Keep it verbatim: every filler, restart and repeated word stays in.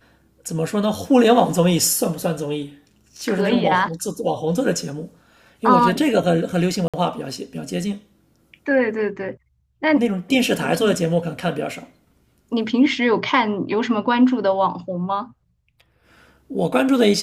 怎么说呢？互联网综艺算不算综艺？就是那种网红做网红做的节目，因为我觉得这个和和流行文化比较比较接近。对对对，那那种电视台做的节目可能看的比较少。你平时有看有什么关注的网红吗？我关注的一些